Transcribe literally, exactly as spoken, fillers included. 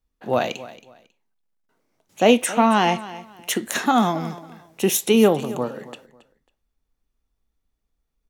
way. They try to come to steal the word.